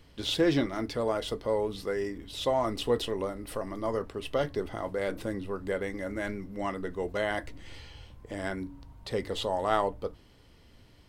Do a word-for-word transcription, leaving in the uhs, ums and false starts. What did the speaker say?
decision until, I suppose, they saw in Switzerland from another perspective how bad things were getting and then wanted to go back and take us all out. But